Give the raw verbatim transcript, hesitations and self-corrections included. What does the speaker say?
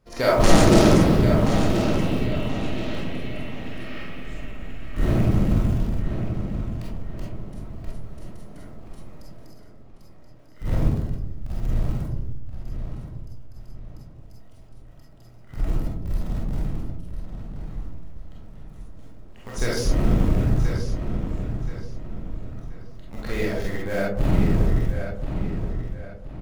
Let's go. Let's go. What's this? What's this? What's this? Okay, yeah, I figured that. Yeah, I figured that. Yeah.